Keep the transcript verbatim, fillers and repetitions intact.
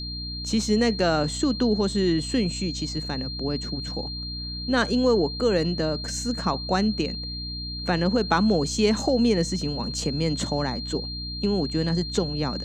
其实那个速度或是顺序其实反而不会出错。那因为我个人的思考观点反而会把某些后面的事情往前面抽来做，因为我觉得那是重要的，